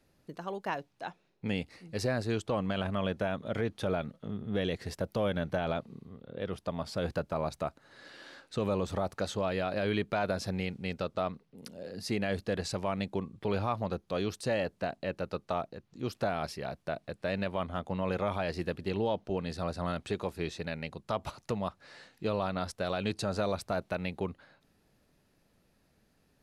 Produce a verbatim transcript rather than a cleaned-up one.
niitä haluaa käyttää. Niin, ja sehän se just on. Meillähän oli tämä Rytsölän veljeksistä toinen täällä edustamassa yhtä tällaista sovellusratkaisua ja, ja ylipäätänsä niin, niin tota, siinä yhteydessä vaan niin kun tuli hahmotettua just se, että, että, tota, että just tämä asia, että, että ennen vanhaan kun oli rahaa ja siitä piti luopua, niin se oli sellainen psykofyysinen niin kun tapahtuma jollain asteella ja nyt se on sellaista, että niin kun